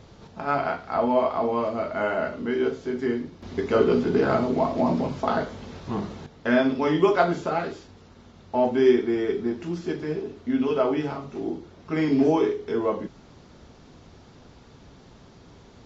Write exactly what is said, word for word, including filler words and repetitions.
Uh, our our uh, major city, the capital city, has one point five. Hmm. And when you look at the size of the, the, the two cities, you know that we have to clean more aerobic.